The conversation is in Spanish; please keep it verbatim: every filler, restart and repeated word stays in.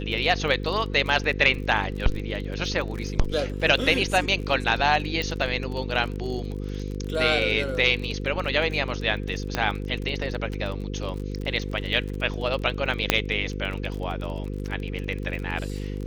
día a día, sobre todo de más de treinta años, diría yo, eso es segurísimo. Claro. Pero tenis también, con Nadal y eso también hubo un gran boom claro, de claro. tenis, pero bueno, ya veníamos de antes. O sea, el tenis también se ha practicado mucho en España. Yo he jugado plan con amiguetes, pero nunca he jugado a nivel de entrenar